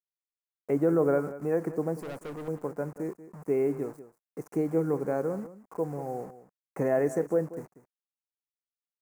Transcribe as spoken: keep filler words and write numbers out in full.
ellos lograron, mira que tú mencionaste algo muy importante de ellos, es que ellos lograron como crear ese puente.